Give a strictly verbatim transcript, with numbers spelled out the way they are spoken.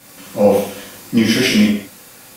of nutrition